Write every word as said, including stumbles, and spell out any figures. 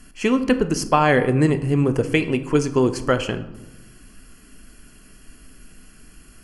She looked up at the spire and then at him with a faintly quizzical expression.